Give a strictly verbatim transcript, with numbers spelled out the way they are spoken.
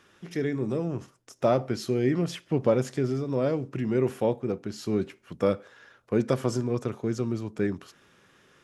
querendo ou não, tá a pessoa aí, mas, tipo, parece que às vezes não é o primeiro foco da pessoa, tipo, tá, pode estar fazendo outra coisa ao mesmo tempo.